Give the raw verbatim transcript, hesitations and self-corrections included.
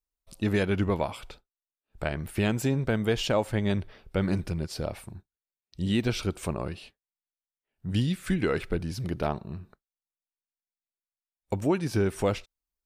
Ihr werdet überwacht. Beim Fernsehen, beim Wäscheaufhängen, beim Internetsurfen. Jeder Schritt von euch. Wie fühlt ihr euch bei diesem Gedanken? Obwohl diese Vorstellung